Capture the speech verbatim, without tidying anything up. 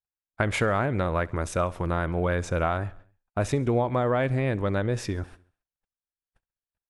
I'm sure I am not like myself when I am away, said I. I seem to want my right hand when I miss you.